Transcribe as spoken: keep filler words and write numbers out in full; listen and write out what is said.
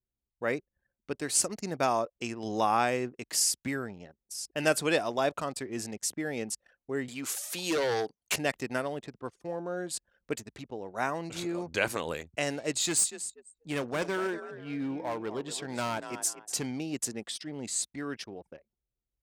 right? But there's something about a live experience. And that's what it, a live concert is, an experience where you feel connected not only to the performers, but to the people around you. Definitely. And it's just, just, you know, whether you are religious or not, it's, to me, it's an extremely spiritual thing.